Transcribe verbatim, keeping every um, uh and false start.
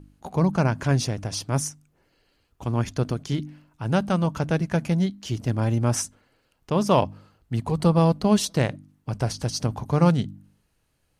心から感謝いたします。このひととき、あなたの語りかけに聞いてまいります。どうぞ、御言葉を通して私たちの心に